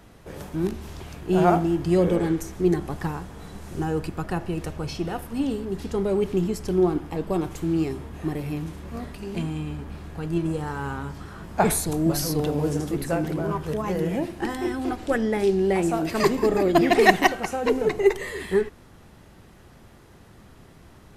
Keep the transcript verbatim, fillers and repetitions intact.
Hmm? Hii ni deodorant mimi napaka. Na ukipaka pia itakuwa shida. Afu hii ni kitu ambayo Whitney Houston alikuwa anatumia marehemu. Okay. Eh, kwa ajili ya uso uso na vitu kama hivyo. Unakuwaje? Eh, unakuwa line line kama koroji.